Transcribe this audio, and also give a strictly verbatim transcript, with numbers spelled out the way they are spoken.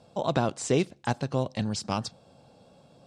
About safe, ethical, and responsible